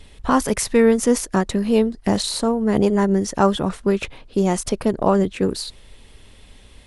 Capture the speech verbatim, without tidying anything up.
Past experiences are to him as so many lemons out of which he has taken all the juice.